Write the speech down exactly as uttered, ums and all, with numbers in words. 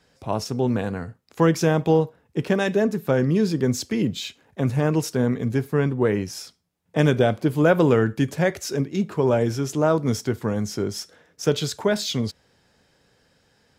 possible manner. For example, it can identify music and speech and handles them in different ways. An adaptive leveler detects and equalizes loudness differences, such as questions